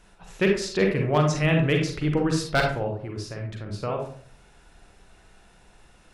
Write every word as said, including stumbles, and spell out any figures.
A thick stick in one's hand makes people respectful, he was saying to himself.